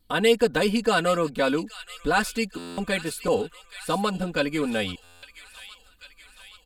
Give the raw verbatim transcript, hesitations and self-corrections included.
అనేక దైహిక అనారోగ్యాలు ప్లాస్టిక్ బ్రోన్కైటిస్తో సంబంధం కలిగి ఉన్నాయి.